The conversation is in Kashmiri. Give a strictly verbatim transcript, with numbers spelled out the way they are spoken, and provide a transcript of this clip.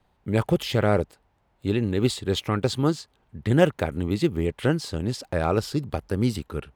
مےٚ کھوٚت شرارت ییٚلہ نٔوس ریسٹورانٹس منٛز ڈنر کرنہٕ وز ویٹرن سٲنس عیالس سۭتۍ بدتمیزی کٔر۔